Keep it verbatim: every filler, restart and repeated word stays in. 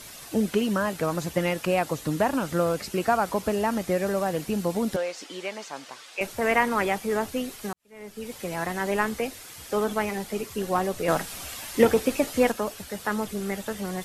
Un clima al que vamos a tener que acostumbrarnos, lo explicaba a COPE la meteoróloga del tiempo punto es, Irene Santa. Que este verano haya sido así no quiere decir que de ahora en adelante todos vayan a ser igual o peor. Lo que sí que es cierto es que estamos inmersos en un